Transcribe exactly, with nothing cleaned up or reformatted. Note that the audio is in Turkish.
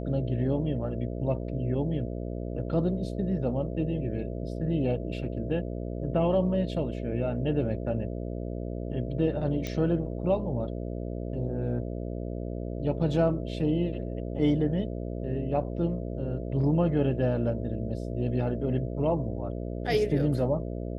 hakkına giriyor muyum? Hani bir kulak yiyor muyum? E, kadın istediği zaman dediğim gibi istediği yer- şekilde e, davranmaya çalışıyor. Yani ne demek hani e, bir de hani şöyle bir kural mı var? E, Yapacağım şeyi, eylemi e, yaptığım e, duruma göre değerlendirilmesi diye bir hani böyle bir kural mı var? Hayır, İstediğim yok. zaman